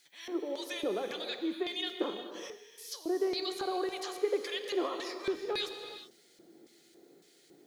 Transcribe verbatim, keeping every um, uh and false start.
大勢の仲間が犠牲になった。それで今さら俺に助けてくれってのは無視のよ。